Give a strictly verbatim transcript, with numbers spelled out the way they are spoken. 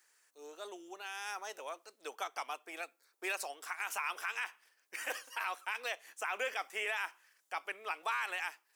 เออก็รู้นะไม่แต่ว่าเดี๋ยวกลับมาปีละปีละสองครั้งอ่ะสามครั้งอ่ะสามครั้งเลยสามเดือนกลับทีละกลับเป็นหลังบ้านเลยอ่ะ